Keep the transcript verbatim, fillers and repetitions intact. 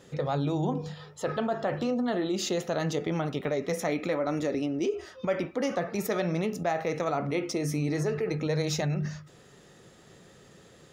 వాళ్ళు September థర్టీన్త్న release చేస్తారని చెప్పి మనకి ఇక్కడైతే సైట్లో ఇవ్వడం జరిగింది. బట్ ఇప్పుడే థర్టీ సెవెన్ మినిట్స్ బ్యాక్ అయితే వాళ్ళు అప్డేట్ చేసి రిజల్ట్ డిక్లరేషన్